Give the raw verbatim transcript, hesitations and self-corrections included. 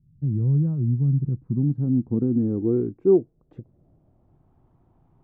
여야 의원들의 부동산 거래 내역을 쭉